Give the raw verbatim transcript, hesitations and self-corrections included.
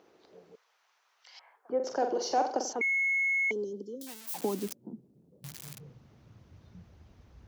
Детская площадка самообучения, где она находится?